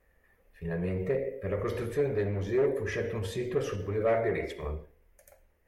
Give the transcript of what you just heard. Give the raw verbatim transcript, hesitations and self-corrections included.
Finalmente, per la costruzione del museo fu scelto un sito sul boulevard di Richmond.